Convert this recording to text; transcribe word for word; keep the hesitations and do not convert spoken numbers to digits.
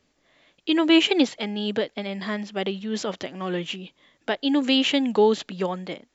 Innovation is enabled and enhanced by the use of technology but innovation goes beyond that